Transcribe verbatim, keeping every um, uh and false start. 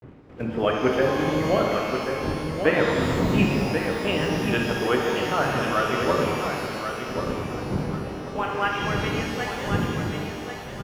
And select which engine you want. Select which engine you want. Fail. Easy. Fail. And you didn't have to waste any time memorizing working time. Memorizing working time. Want to watch more videos like this?